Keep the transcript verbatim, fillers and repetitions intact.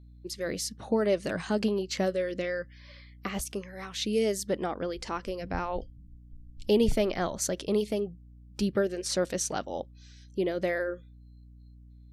It's very supportive. They're hugging each other. They're asking her how she is, but not really talking about anything else, like anything deeper than surface level. You know, they're